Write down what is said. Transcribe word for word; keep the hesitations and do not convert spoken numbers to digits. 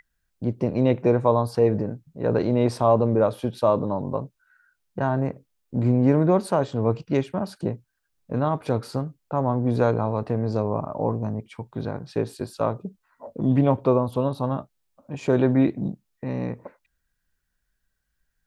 Gittin inekleri falan sevdin ya da ineği sağdın, biraz süt sağdın ondan. Yani gün yirmi dört saat, şimdi vakit geçmez ki. E ne yapacaksın? Tamam, güzel hava, temiz hava, organik, çok güzel, sessiz, sakin. Bir noktadan sonra sana şöyle bir e,